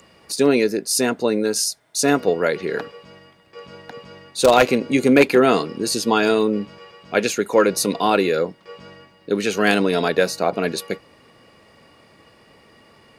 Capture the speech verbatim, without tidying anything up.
it's doing is it's sampling this sample right here. So I can you can make your own. This is my own. I just recorded some audio. It was just randomly on my desktop, and I just picked